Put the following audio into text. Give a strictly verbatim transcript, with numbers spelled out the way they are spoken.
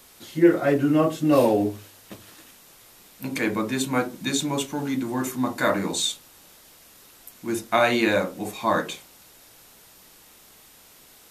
Here I do not know. Okay, but this might this is most probably the word for Makarios, with I uh, of heart.